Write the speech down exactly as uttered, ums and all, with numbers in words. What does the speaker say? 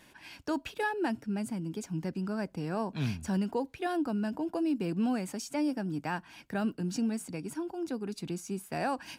또 필요한 만큼만 사는 게 정답인 것 같아요. 음. 저는 꼭 필요한 것만 꼼꼼히 메모해서 시장에 갑니다. 그럼 음식물 쓰레기 성공적으로 줄일 수 있어요.